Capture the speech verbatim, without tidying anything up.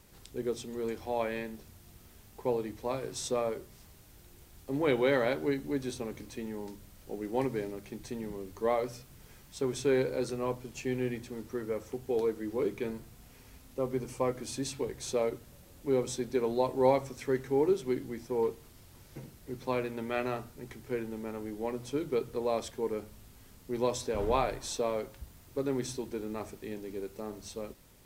they've got some really high-end quality players. So, and where we're at, we, we're just on a continuum, or we want to be on a continuum of growth. So we see it as an opportunity to improve our football every week, and that'll be the focus this week. So we obviously did a lot right for three quarters. We, we thought we played in the manner and competed in the manner we wanted to, but the last quarter we lost our way. So, but then we still did enough at the end to get it done. So.